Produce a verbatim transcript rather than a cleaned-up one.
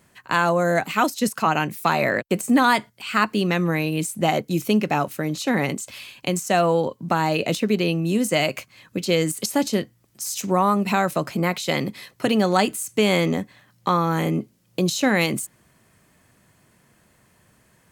Our house just caught on fire. It's not happy memories that you think about for insurance. And so by attributing music, which is such a strong, powerful connection, putting a light spin on insurance,